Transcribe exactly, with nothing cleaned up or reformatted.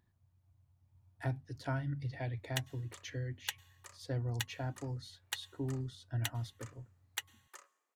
At the time it had a Catholic church, several chapels, schools and a hospital.